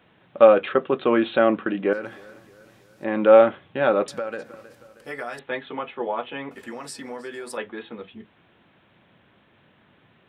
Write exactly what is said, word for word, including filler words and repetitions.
Uh, triplets always sound pretty good. And uh, yeah, that's about it. Hey guys, thanks so much for watching. If you want to see more videos like this in the future,